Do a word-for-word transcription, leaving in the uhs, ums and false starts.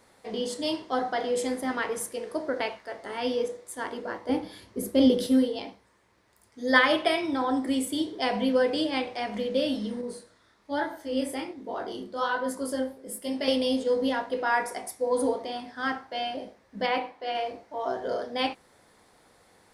Conditioning और pollution से हमारी स्किन को प्रोटेक्ट करता है। ये सारी बातें इस पर लिखी हुई हैं। Light and non greasy everybody and everyday use for face and body. तो आप इसको सिर्फ स्किन पे ही नहीं, जो भी आपके पार्ट्स एक्सपोज होते हैं, हाथ पे, बैक पे और नेक